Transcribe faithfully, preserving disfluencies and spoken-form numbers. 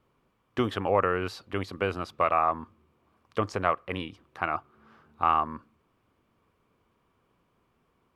doing some orders, doing some business, but um, don't send out any kind of um,